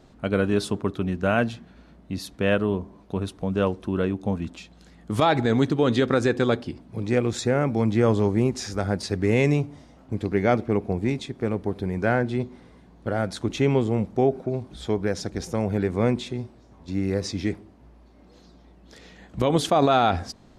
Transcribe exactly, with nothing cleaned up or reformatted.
Agradeço a oportunidade e espero corresponder à altura aí o convite. Wagner, muito bom dia, prazer tê-lo aqui. Bom dia, Luciano, bom dia aos ouvintes da Rádio C B N. Muito obrigado pelo convite, pela oportunidade para discutirmos um pouco sobre essa questão relevante de E S G. Vamos falar